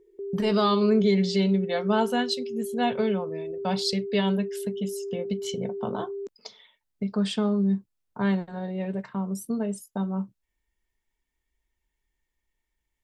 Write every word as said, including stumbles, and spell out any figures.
devamının geleceğini biliyorum. Bazen çünkü diziler öyle oluyor. Yani başlayıp bir anda kısa kesiliyor, bitiriyor falan. Pek hoş olmuyor. Aynen öyle yarıda kalmasını da istemem.